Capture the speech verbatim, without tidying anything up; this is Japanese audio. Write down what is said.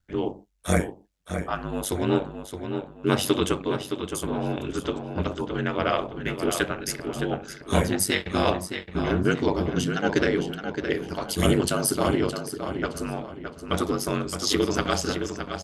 ど、はい。はい。あの、そこの、そこの、まあ、人とちょっと、人とちょっと、その、ずっとコンタクトを取りながら勉強してたんですけども、はい、先生が、なんとなくわかるだらけだよ、だらけだよ、だから君にもチャンスがあるよ、チャンスがあるよ、その、まあ、ちょっとその、仕事探して、仕事探して、